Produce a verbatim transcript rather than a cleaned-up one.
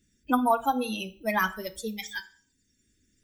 น้องโน้ตพอมีเวลาคุยกับพี่ไหมคะ